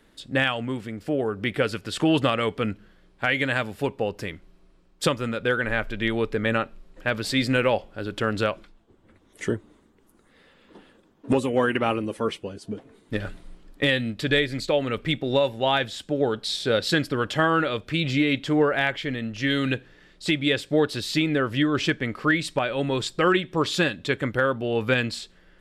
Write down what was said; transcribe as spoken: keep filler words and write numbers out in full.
now moving forward, because if the school's not open, how are you going to have a football team? Something that they're going to have to deal with. They may not have a season at all, as it turns out. True. Wasn't worried about it in the first place, but yeah. In today's installment of People Love Live Sports, uh, since the return of P G A Tour action in June, C B S Sports has seen their viewership increase by almost thirty percent to comparable events